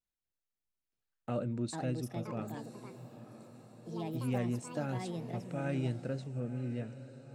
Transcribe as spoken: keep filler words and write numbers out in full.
ah, en Ah, busca en de su busca de su papá. papá. Y ahí Y está ahí su está papá y su entra su papá y familia. entra su familia.